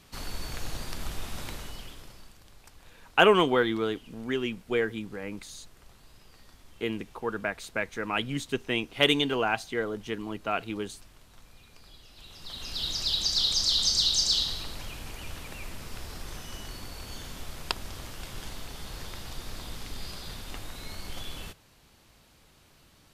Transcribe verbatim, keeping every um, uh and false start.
I don't know where he really, really where he ranks in the quarterback spectrum. I used to think, heading into last year, I legitimately thought he was